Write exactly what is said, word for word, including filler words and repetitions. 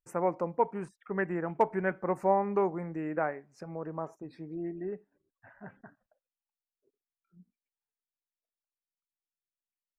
Stavolta un po' più, come dire, un po' più nel profondo, quindi dai, siamo rimasti civili.